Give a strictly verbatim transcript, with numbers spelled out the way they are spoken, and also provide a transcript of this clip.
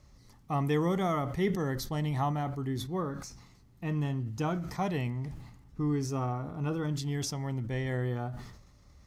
Um, they wrote out a paper explaining how MapReduce works, and then Doug Cutting, who is uh, another engineer somewhere in the Bay Area,